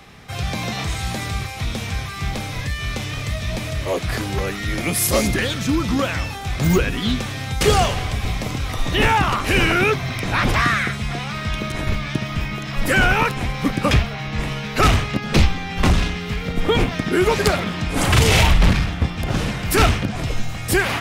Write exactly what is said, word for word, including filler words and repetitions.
Stand your ground. Ready? Go! Yeah! Hit! Attack! Get! Look at that!